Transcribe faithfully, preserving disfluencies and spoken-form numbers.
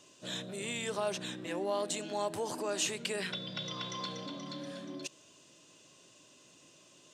Mirage, miroir, dis-moi pourquoi je suis que